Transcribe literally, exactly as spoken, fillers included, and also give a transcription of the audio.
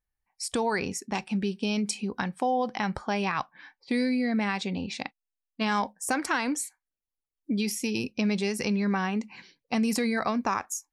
stories that can begin to unfold and play out through your imagination. Now, sometimes you see images in your mind, and these are your own thoughts.